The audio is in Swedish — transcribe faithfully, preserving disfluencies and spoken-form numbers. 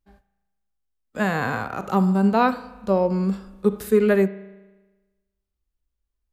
eh, att använda. De uppfyller inte